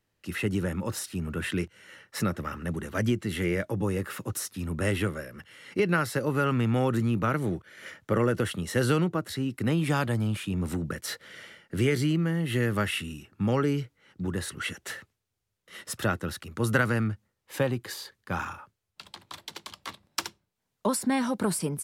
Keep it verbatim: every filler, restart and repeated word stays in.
K všedivém odstínu došli. Snad vám nebude vadit, že je obojek v odstínu béžovém. Jedná se o velmi módní barvu. Pro letošní sezonu patří k nejžádanějším vůbec. Věříme, že vaší Molly bude slušet. S přátelským pozdravem, Felix K. osmého prosince.